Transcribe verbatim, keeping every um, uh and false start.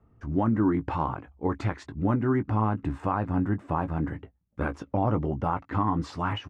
WonderyPod or text WonderyPod to five hundred five hundred. That's audible dot com slash